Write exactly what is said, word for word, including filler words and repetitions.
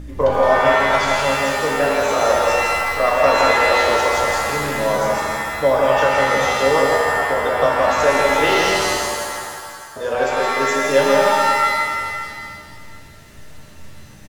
e promovem acionamento organizadas para fazer associações criminosas. Bom, a gente já conversou, comentar uma série de vezes a respeito desse tema.